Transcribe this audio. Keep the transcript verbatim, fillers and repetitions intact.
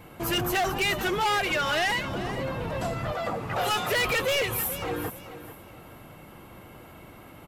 To tailgate to Mario, eh? Well, take it easy.